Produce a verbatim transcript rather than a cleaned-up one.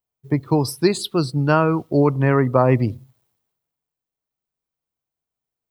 because this was no ordinary baby.